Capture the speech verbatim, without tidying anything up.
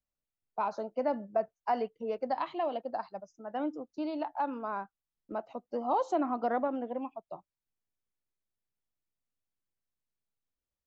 فعشان كده بسألك هي كده احلى ولا كده احلى، بس ما دام انت قلتي لي لا ما ما تحطيهاش، انا هجربها من غير ما احطها.